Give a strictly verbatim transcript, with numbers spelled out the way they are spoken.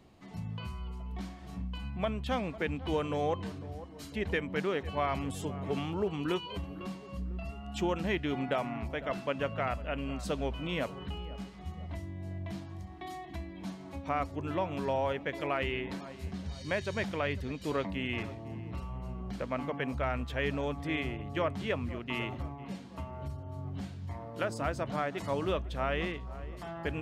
มันช่างเป็นตัวโน้ตที่เต็มไปด้วยความสุขุมลุ่มลึกชวนให้ดื่มด่ำไปกับบรรยากาศอันสงบเงียบพาคุณล่องลอยไปไกลแม้จะไม่ไกลถึงตุรกีแต่มันก็เป็นการใช้โน้ตที่ยอดเยี่ยมอยู่ดีและสายสะพายที่เขาเลือกใช้เป็น